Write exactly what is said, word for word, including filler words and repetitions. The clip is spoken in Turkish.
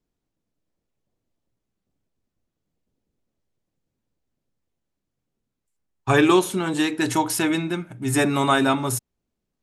Hayırlı olsun, öncelikle çok sevindim vizenin onaylanması.